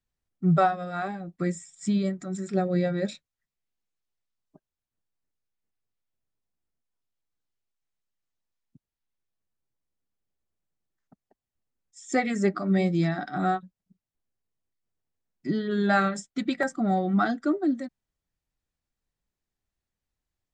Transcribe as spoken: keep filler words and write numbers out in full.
Va, va, va, pues sí, entonces la voy a ver. Series de comedia. Ah, las típicas como Malcolm, el de...